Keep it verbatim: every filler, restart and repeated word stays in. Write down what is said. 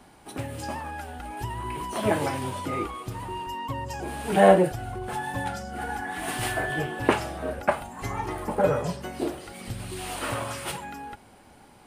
Yang lain Kiai. Udah ada. Terus.